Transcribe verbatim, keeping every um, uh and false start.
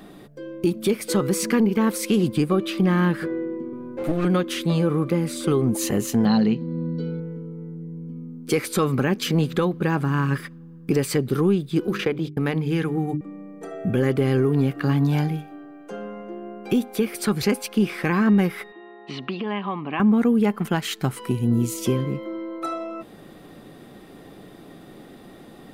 I těch, co ve skandinávských divočinách půlnoční rudé slunce znali. Těch, co v mračných doupravách, kde se druidi u šedých menhirů bledé luně klaněli. I těch, co v řeckých chrámech z bílého mramoru jak vlaštovky hnízdili.